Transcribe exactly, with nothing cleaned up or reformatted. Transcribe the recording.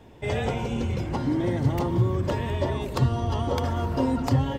में हम